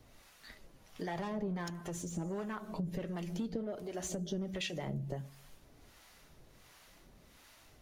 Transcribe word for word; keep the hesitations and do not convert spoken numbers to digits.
La Rari Nantes Savona conferma il titolo della stagione precedente.